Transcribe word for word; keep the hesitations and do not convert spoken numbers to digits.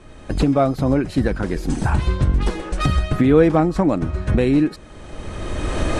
아침 방송을 시작하겠습니다. 브이오에이 방송은 매일